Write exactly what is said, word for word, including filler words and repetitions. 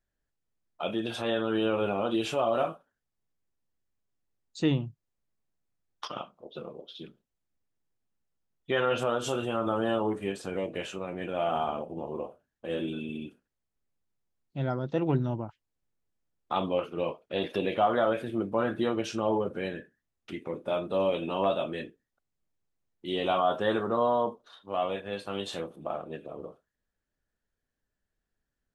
A ti te está yendo bien el ordenador y eso ahora. Sí, Ah, pues te lo cuestión. Que no, eso, eso te enseñan también el wifi este, creo que es una mierda como bro. El. el Avatar o el Nova. Ambos, bro. El telecable a veces me pone, tío, que es una V P N. Y por tanto, el Nova también. Y el Avatel, bro, pf, a veces también se va a la mierda, bro.